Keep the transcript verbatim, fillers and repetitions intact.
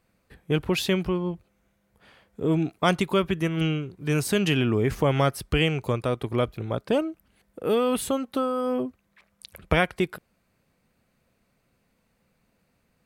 El pur și simplu um, anticorpii din, din sângele lui, formați prin contactul cu laptele matern, uh, sunt uh, practic